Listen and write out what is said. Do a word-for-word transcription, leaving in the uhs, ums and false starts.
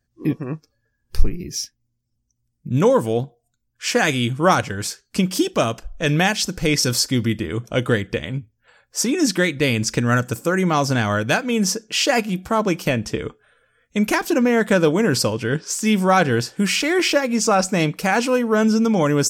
Mm-hmm. Please. Norval, Shaggy, Rogers can keep up and match the pace of Scooby-Doo, a Great Dane. Seeing as Great Danes can run up to thirty miles an hour, that means Shaggy probably can too. In Captain America the Winter Soldier, Steve Rogers, who shares Shaggy's last name, casually runs in the morning with